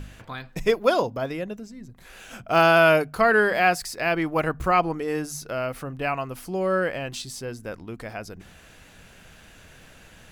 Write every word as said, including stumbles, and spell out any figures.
Plan. It will by the end of the season. Uh, Carter asks Abby what her problem is uh, from down on the floor, and she says that Luka has a